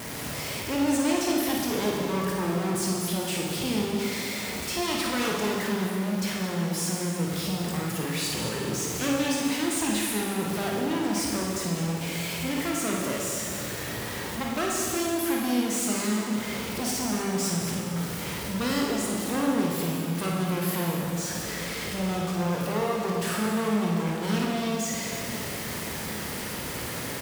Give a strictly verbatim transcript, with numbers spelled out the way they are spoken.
In his nineteen fifty-eight book on Winston Fletcher King, T H wrote that kind of retelling of some of the King Arthur stories. And there's a passage from it that really spoke to me, and it goes like this. The best thing for being sad is to learn something. That is the only thing that never fails. You may grow old and trouble in your anatomies,